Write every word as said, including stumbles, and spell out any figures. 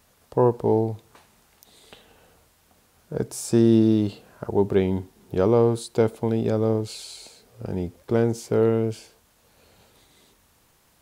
purple. Let's see, I will bring yellows, definitely yellows. Any cleansers?